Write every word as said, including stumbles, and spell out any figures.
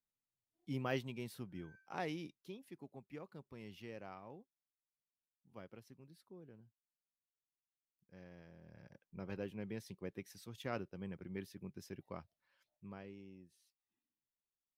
E mais ninguém subiu. Aí, quem ficou com pior campanha geral vai para a segunda escolha, né? É, na verdade, não é bem assim, que vai ter que ser sorteada também, né? Primeiro, segundo, terceiro e quarto. Mas